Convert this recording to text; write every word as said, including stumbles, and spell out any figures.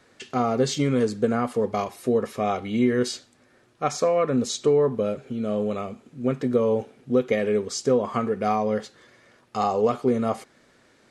Uh, this unit has been out for about four to five years. I saw it in the store, but you know, when I went to go look at it, it was still a hundred dollars. Uh, luckily enough,